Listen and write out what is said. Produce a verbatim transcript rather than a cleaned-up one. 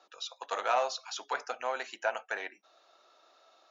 otorgados a supuestos nobles gitanos peregrinos.